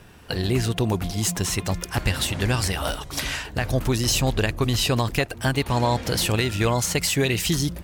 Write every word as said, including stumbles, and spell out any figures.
Les automobilistes s'étant aperçus de leurs erreurs. La composition de la commission d'enquête indépendante sur les violences sexuelles et physiques